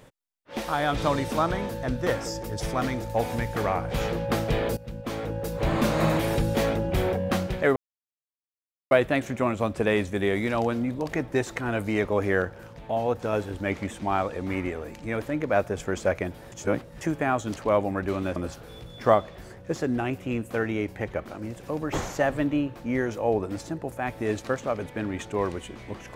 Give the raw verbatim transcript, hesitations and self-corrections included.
Hi, I'm Tony Fleming, and this is Fleming's Ultimate Garage. Hey everybody, thanks for joining us on today's video. You know, when you look at this kind of vehicle here, all it does is make you smile immediately. You know, think about this for a second. So two thousand twelve, when we're doing this on this truck, it's a nineteen thirty-eight pickup. I mean, it's over seventy years old, and the simple fact is, first off, it's been restored, which looks great.